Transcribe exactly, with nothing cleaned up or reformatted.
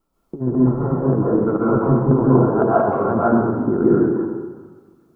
In the